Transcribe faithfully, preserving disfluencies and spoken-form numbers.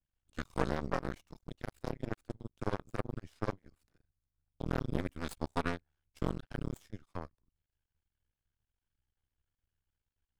که خودم براش تخم کفتر گرفته بود تا زبونش را بیفته. اونم نمیتونست بخوره چون هنوز شیرخوار بود.